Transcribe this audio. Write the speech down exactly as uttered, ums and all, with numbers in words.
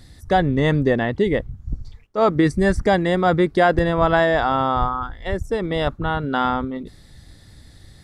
इसका नेम देना है, ठीक है। तो बिज़नेस का नेम अभी क्या देने वाला है, आ, ऐसे मैं अपना नाम